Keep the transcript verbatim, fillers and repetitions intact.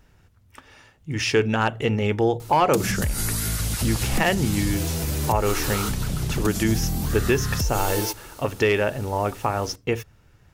You should not enable auto shrink. You can use auto shrink to reduce the disk size of data and log files if